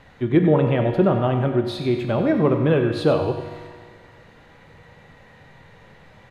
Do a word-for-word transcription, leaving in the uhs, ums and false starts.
Good morning, Hamilton, on nine hundred C H M L. We have about a minute or so.